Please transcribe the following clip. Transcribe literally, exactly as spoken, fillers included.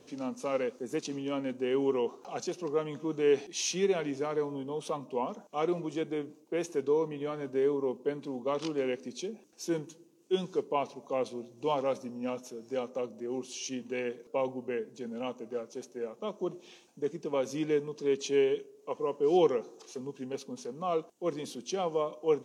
finanțare de zece milioane de euro. Acest program include și realizarea unui nou sanctuar, are un buget de peste două milioane de euro pentru gardurile electrice. Sunt încă patru cazuri doar azi dimineață de atac de urs și de pagube generate de aceste atacuri. De câteva zile nu trece aproape o oră să nu primesc un semnal, ori din Suceava, ori